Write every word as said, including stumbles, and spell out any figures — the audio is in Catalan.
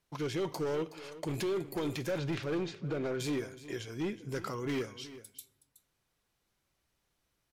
Sucres i alcohol contenen quantitats diferents d'energia, és a dir, de calories.